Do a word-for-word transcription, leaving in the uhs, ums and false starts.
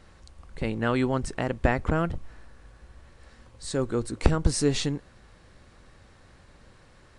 Okay, now you want to add a background. So go to composition,